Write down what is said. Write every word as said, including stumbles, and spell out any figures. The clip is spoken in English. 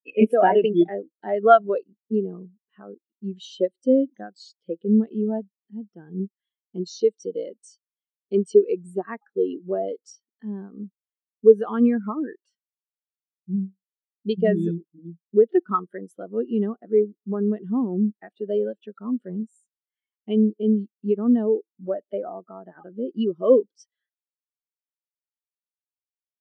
it's so I think I, I love what, you know, how you've shifted. God's taken what you had, had done and shifted it into exactly what um, was on your heart. Because mm-hmm. with the conference level, you know, everyone went home after they left your conference, and, and you don't know what they all got out of it. You hoped.